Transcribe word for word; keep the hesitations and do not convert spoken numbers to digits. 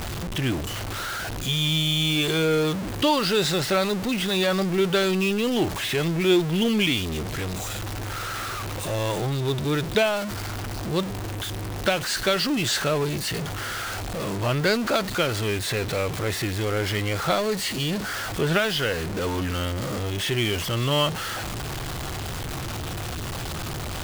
триумф. И э, тоже со стороны Путина я наблюдаю не неловкость, я наблюдаю глумление прямое. А он вот говорит, да, вот так скажу и схавайте. Ванденко отказывается это, простите выражение, хавать и возражает довольно серьезно. Но